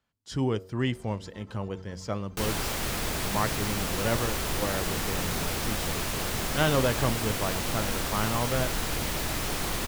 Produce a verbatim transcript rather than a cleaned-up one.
two or three forms of income within selling books, marketing, whatever, or within like, teaching. And I know that comes with like trying to define all that.